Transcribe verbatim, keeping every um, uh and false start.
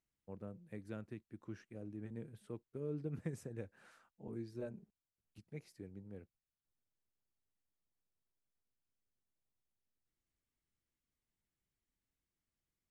Oradan egzantrik bir kuş geldi beni soktu öldüm mesela. O yüzden gitmek istiyorum, bilmiyorum.